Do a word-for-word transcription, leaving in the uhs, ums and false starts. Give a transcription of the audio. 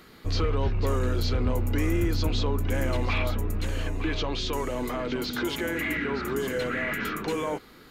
To the birds and the bees, I'm so damn hot. Bitch, I'm so damn hot. This kush gave me a red eye. Pull off